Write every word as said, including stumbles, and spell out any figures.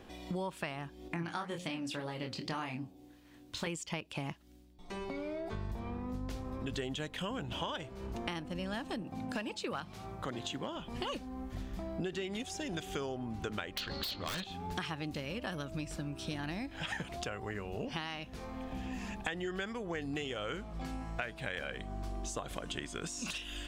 warfare, and other themes related to dying. Please take care. Nadine J. Cohen, hi. Anthony Levin, konnichiwa. Konnichiwa. Hey. Nadine, you've seen the film The Matrix, right? I have indeed. I love me some Keanu. Don't we all? Hey. And you remember when Neo, a k a. Sci-Fi Jesus,